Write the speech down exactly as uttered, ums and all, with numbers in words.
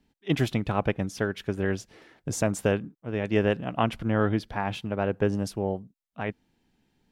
interesting topic in search, because there's the sense that, or the idea that an entrepreneur who's passionate about a business will I